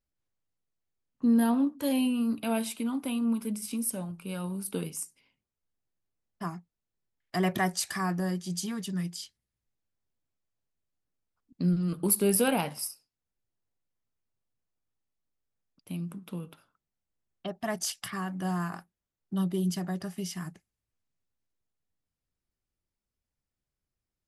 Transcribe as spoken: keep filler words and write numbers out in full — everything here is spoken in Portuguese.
Não tem, eu acho que não tem muita distinção, que é os dois. Tá. Ela é praticada de dia ou de noite? Hum, Os dois horários, o tempo todo. É praticada no ambiente aberto ou fechado?